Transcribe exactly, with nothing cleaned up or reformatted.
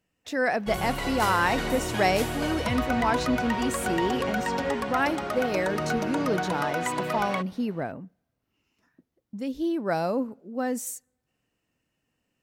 Of the F B I, Chris Wray, flew in from Washington, D C and stood right there to eulogize the fallen hero. The hero was